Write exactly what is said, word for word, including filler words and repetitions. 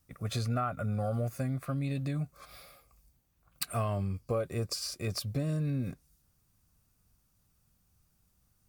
which is not a normal thing for me to do. Um, but it's, it's been,